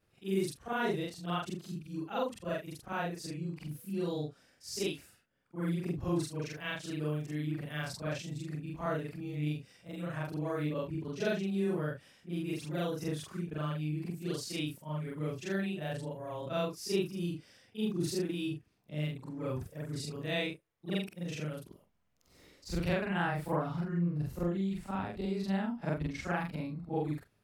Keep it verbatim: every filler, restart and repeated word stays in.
It is private, not to keep you out, but it's private so you can feel safe, where you can post what you're actually going through, you can ask questions, you can be part of the community, and you don't have to worry about people judging you, or maybe it's relatives creeping on you. You can feel safe on your growth journey. That is what we're all about. Safety, inclusivity, and growth every single day. Link in the show notes below. So Kevin and I, for one hundred thirty-five days now, have been tracking what we